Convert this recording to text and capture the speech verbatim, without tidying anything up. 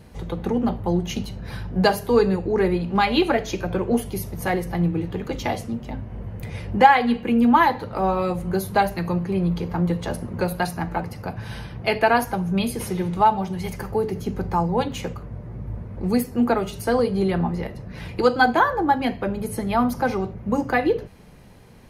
что-то трудно получить достойный уровень. Мои врачи, которые узкие специалисты, они были только частники. Да, они принимают э, в государственной какой-то клинике, там где-то сейчас государственная практика, это раз там в месяц или в два можно взять какой-то типа талончик, вы, ну, короче, целая дилемма взять. И вот на данный момент по медицине, я вам скажу, вот был ковид,